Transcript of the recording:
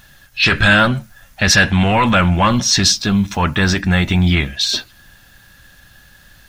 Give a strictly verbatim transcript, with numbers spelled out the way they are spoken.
Japan has had more than one system for designating years.